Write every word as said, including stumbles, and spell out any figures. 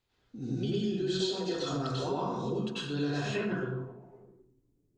mille deux cent quatre-vingt-trois route de la Fenre.